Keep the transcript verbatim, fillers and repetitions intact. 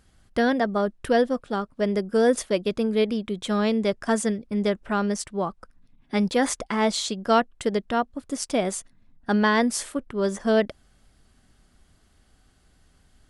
turned about twelve o'clock when the girls were getting ready to join their cousin in their promised walk, and just as she got to the top of the stairs, a man's foot was heard